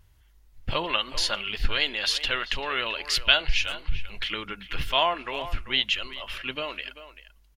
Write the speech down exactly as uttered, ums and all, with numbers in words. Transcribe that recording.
Poland's and Lithuania's territorial expansion included the far north region of Livonia.